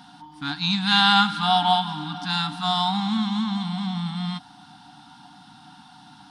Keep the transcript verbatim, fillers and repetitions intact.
فإذا فرغت فانصب